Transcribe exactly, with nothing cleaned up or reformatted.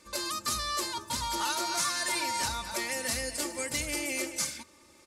हमारी झापेरे झुपड़ी